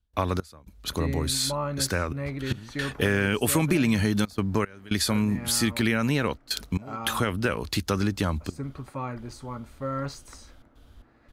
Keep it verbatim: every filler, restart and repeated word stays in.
alla dessa Skaraborgs städer. Eh, och från Billingehöjden så började vi liksom cirkulera neråt mot Skövde och tittade lite grann på...